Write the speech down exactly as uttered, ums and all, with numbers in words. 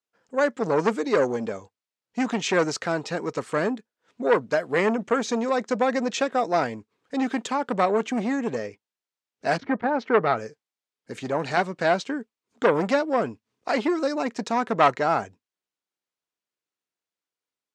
right below the video window. You can share this content with a friend, or that random person you like to bug in the checkout line, and you can talk about what you hear today. Ask your pastor about it. If you don't have a pastor, go and get one. I hear they like to talk about God.